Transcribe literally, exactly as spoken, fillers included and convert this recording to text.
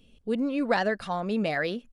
Wouldn't you rather call me Mary?